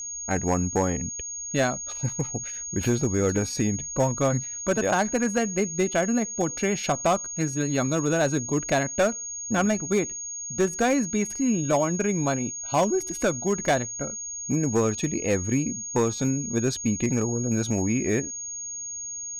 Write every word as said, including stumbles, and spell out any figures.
at one point. Yeah. Which is the weirdest scene. Conquer. But the yeah. fact that is that they, they try to like portray Shatak, his younger brother, as a good character. And I'm like, wait, this guy is basically laundering money. How is this a good character? Virtually every person with a speaking role in this movie is